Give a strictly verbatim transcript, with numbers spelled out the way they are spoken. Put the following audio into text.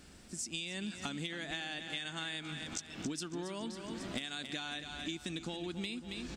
It's Ian. I'm here at Anaheim Wizard World, and I've got Ethan Nicolle with me.